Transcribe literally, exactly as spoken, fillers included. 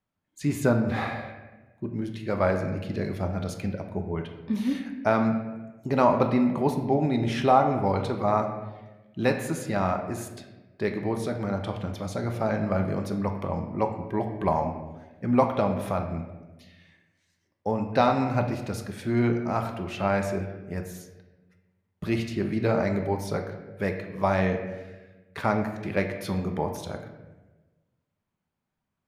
Sie ist dann gutmütigerweise in die Kita gefahren, hat das Kind abgeholt. Mhm. Ähm, genau, aber den großen Bogen, den ich schlagen wollte, war, letztes Jahr ist der Geburtstag meiner Tochter ins Wasser gefallen, weil wir uns im Lockdown, Lock, Lockdown, im Lockdown befanden. Und dann hatte ich das Gefühl, ach du Scheiße, jetzt bricht hier wieder ein Geburtstag weg, weil krank direkt zum Geburtstag.